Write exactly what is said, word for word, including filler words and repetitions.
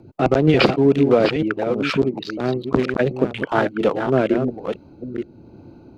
abanyeshuri bagiye ku ishuri bisanzwe ariko ntihagire umwarimu